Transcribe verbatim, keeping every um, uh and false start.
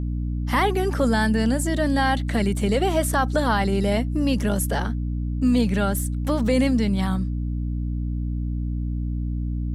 Her gün kullandığınız ürünler kaliteli ve hesaplı haliyle Migros'ta. Migros, bu benim dünyam.